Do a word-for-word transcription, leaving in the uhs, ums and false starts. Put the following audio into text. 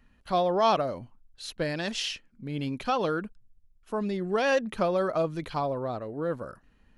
Colorado, Spanish, meaning colored, from the red color of the Colorado River.